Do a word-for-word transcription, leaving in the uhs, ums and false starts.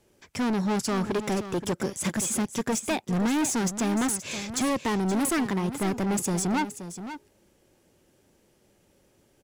今日の放送を振り返っていっきょく作詞作曲して生演奏しちゃいます。チョヨタの皆さんからいただいたメッセージも